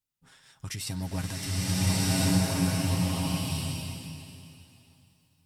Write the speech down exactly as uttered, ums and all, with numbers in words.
o ci siamo guardati?